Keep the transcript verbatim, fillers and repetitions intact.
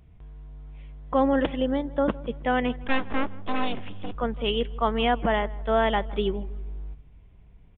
Como los alimentos estaban escasos, era difícil conseguir comida para toda la tribu.